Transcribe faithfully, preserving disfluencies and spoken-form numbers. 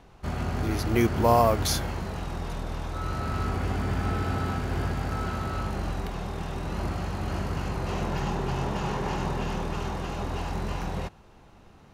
These new blogs.